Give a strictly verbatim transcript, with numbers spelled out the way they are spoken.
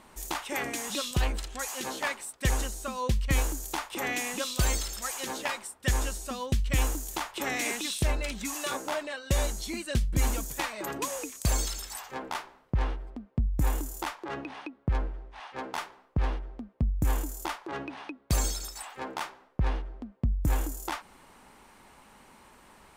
Cash. Your life writing checks that your soul can't cash. Your life writing checks that your soul can't cash. If you say that you not winning, let Jesus be your path.